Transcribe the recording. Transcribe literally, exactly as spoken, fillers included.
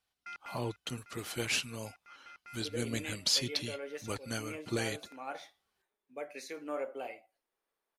How turned professional with Birmingham City but never played. But received no reply.